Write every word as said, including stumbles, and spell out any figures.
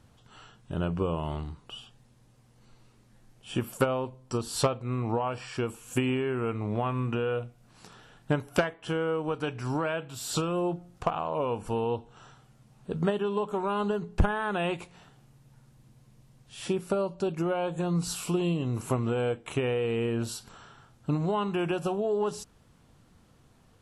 in her bones. She felt the sudden rush of fear and wonder infect her with a dread so powerful it made her look around in panic. She felt the dragons fleeing from their caves and wondered if the wolf was